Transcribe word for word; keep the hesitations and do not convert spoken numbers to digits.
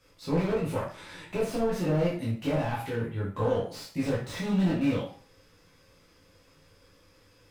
So what are you waiting for? Get started today and get after your goals. These are two-minute meal.